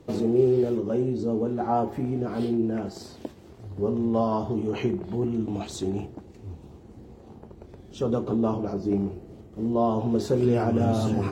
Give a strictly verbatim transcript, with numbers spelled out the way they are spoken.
الكاظمين الغيظ والعافين عن الناس والله يحب المحسنين صدق الله العظيم اللهم صل على محمد